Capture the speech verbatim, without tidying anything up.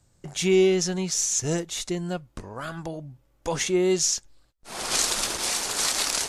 edges, and he searched in the bramble bushes.